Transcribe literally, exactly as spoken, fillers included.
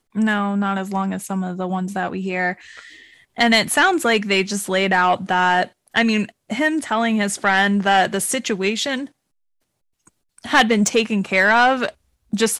No, not as long as some of the ones that we hear. And it sounds like they just laid out that, I mean, him telling his friend that the situation had been taken care of just